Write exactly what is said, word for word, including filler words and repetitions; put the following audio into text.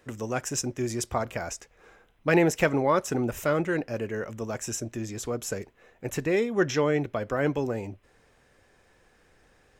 of the Lexus Enthusiast podcast. My name is Kevin Watts, and I'm the founder and editor of the Lexus Enthusiast website. And today we're joined by Brian Bolane.